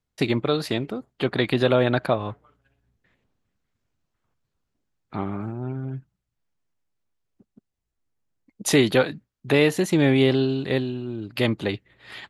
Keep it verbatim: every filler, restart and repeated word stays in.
¿Siguen produciendo? Yo creí que ya lo habían acabado. Ah, sí, yo de ese sí me vi el, el gameplay.